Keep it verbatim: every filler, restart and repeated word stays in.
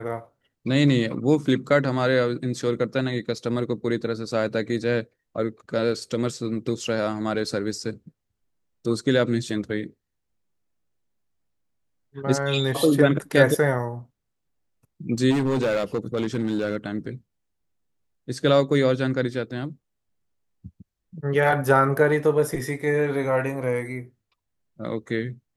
नहीं नहीं, वो फ्लिपकार्ट हमारे इंश्योर करता है ना कि कस्टमर को पूरी तरह से सहायता की जाए और कस्टमर संतुष्ट रहे हमारे सर्विस से, तो उसके लिए आप निश्चिंत रहिए। इसके मैं आप जानना निश्चिंत चाहते कैसे हूँ? हैं जी, हो जाएगा, आपको सॉल्यूशन मिल जाएगा टाइम पे। इसके अलावा कोई और जानकारी चाहते हैं आप? यार जानकारी तो बस इसी के रिगार्डिंग रहेगी। ओके।